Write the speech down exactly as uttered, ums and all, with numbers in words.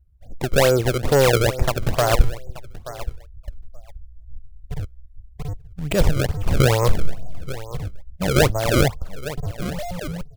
because it entails that kind of problem. I'm guessing that's four. No, one, nine, one.